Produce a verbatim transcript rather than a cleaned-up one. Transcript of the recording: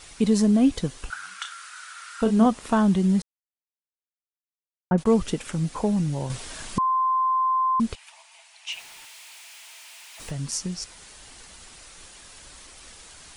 It is a native plant, but not found in this. I brought it from Cornwall. Fences.